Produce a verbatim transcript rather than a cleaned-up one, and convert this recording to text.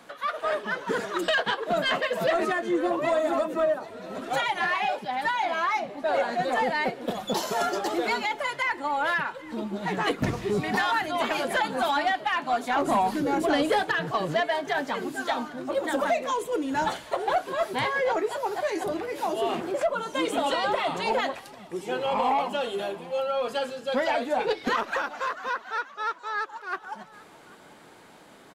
跳下去更贵啊，更贵啊！再来，再来，再来！你不要给他太大口啦，太大口！你不要把你自己撑走，要大口小口，不能一定要大口，要不然这样讲不是这样。我怎么可以告诉你呢？来，哎呦，你是我的对手，怎么可以告诉你？你是我的对手，追看，追看。我先说我这里了，如果说我下次再推下去。